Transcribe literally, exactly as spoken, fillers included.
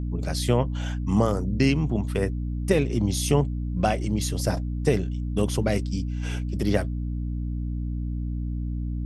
communication mandé pour me faire telle émission, bah émission ça telle. Donc son bail qui qui était déjà